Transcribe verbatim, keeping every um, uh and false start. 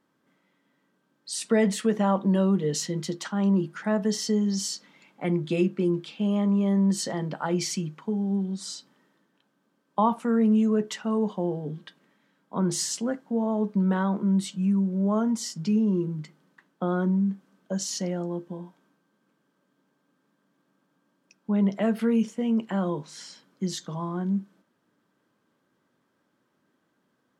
spreads without notice into tiny crevices and gaping canyons and icy pools, offering you a toehold on slick-walled mountains you once deemed unassailable. When everything else is gone,